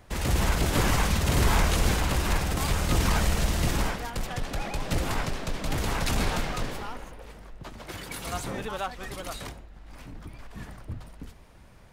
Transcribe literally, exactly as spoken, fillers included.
Belas, berhenti belas, berhenti belas.